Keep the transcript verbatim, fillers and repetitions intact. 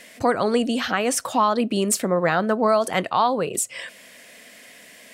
Import only the highest quality beans from around the world and always